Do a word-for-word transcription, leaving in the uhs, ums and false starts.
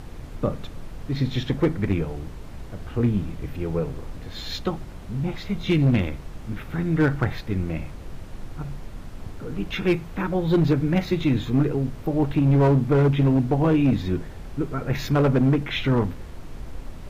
But this is just a quick video, a plea if you will, to stop messaging me and friend requesting me. I've got literally thousands of messages from little fourteen year old virginal boys who look like they smell of a mixture of